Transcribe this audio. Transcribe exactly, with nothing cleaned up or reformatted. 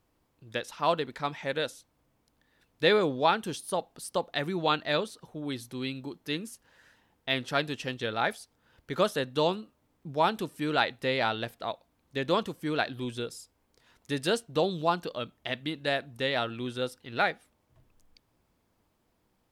That's how they become haters. They will want to stop stop everyone else who is doing good things and trying to change their lives, because they don't want to feel like they are left out. They don't want to feel like losers. They just don't want to admit that they are losers in life.